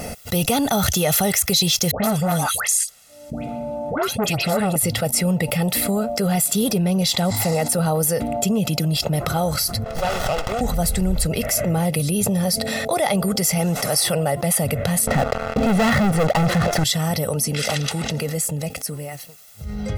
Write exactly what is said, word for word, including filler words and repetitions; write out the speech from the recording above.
begann auch die Erfolgsgeschichte von Rolex. Kommt dir folgende Situation bekannt vor? Du hast jede Menge Staubfänger zu Hause, Dinge, die du nicht mehr brauchst. Ein Buch, was du nun zum x-ten Mal gelesen hast, oder ein gutes Hemd, was schon mal besser gepasst hat. Die Sachen sind einfach zu schade, um sie mit einem guten Gewissen wegzuwerfen.